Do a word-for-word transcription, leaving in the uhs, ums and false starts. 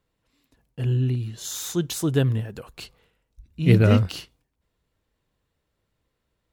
اللي صج صدمني هدوك. إيدك